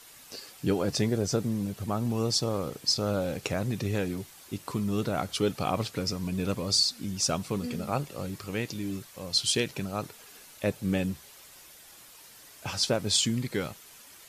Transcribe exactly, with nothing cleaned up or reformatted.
Jo, jeg tænker da sådan på mange måder, så, så er kernen i det her jo ikke kun noget, der er aktuelt på arbejdspladser, men netop også i samfundet mm. generelt, og i privatlivet og socialt generelt, at man har svært ved at synliggøre